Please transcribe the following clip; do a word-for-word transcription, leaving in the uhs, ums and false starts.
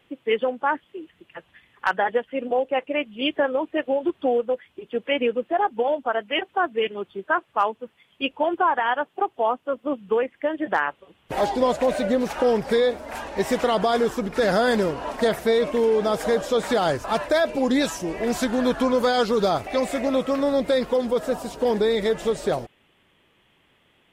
que sejam pacíficas. Haddad afirmou que acredita no segundo turno e que o período será bom para desfazer notícias falsas e comparar as propostas dos dois candidatos. Acho que nós conseguimos conter esse trabalho subterrâneo que é feito nas redes sociais. Até por isso, um segundo turno vai ajudar, porque um segundo turno não tem como você se esconder em rede social.